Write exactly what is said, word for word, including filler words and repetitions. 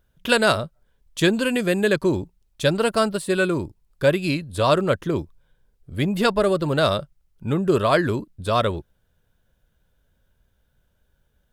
ట్లన చంద్రుని వెన్నెలకు చంద్రకాంతశిలలు కరిగి జారునట్లు వింధ్యపర్వతమున నుండు రాళ్ళు జారవు.